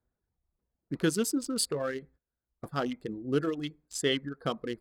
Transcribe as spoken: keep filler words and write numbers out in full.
because this is a story of how you can literally save your company